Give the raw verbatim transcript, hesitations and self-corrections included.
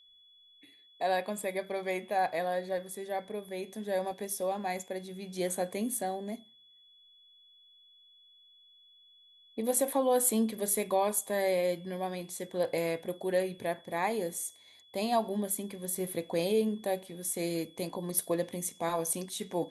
Ela consegue aproveitar, ela já, você já aproveita, já é uma pessoa a mais para dividir essa atenção, né? E você falou assim que você gosta, é, normalmente você pla- é, procura ir para praias. Tem alguma assim que você frequenta, que você tem como escolha principal, assim, que tipo,